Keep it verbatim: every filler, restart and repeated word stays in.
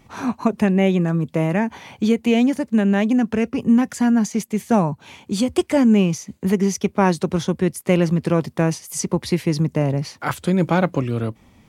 όταν έγινα μητέρα, γιατί ένιωθα την ανάγκη να πρέπει να ξανασυστηθώ. Γιατί κανείς δεν ξεσκεπάζει το προσωπείο της τέλειας μητρότητας στις υποψήφιες μητέρες? Αυτό είναι πάρα πολύ ωραίο.